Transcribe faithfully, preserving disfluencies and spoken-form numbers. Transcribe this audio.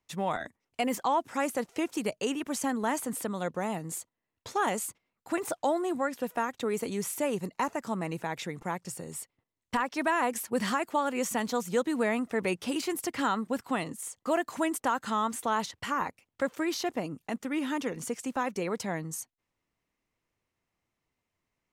more. And is all priced at fifty to eighty percent less than similar brands. Plus, Quince only works with factories that use safe and ethical manufacturing practices. Pack your bags with high-quality essentials you'll be wearing for vacations to come with Quince. Go to quince.com slash pack for free shipping and three sixty-five day returns.